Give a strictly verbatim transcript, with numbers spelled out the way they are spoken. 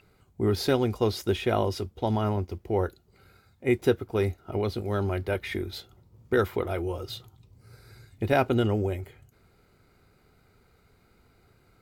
We were sailing close to the shallows of Plum Island to port. Atypically, I wasn't wearing my deck shoes. Barefoot I was. It happened in a wink.